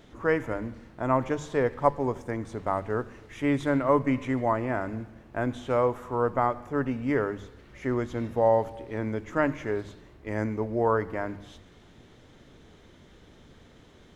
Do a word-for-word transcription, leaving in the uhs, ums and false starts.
Craven, and I'll just say a couple of things about her. She's an O B G Y N, and so for about thirty years, she was involved in the trenches in the war against